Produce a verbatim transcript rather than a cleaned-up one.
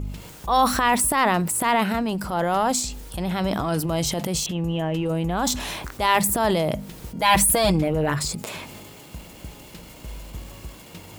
آخر سرم سر همین کاراش، یعنی همین آزمایشات شیمیایی و ایناش، در سال در سن ببخشید